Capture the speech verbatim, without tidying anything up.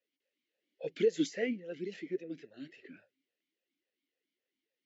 Ho preso sei nella verifica di matematica.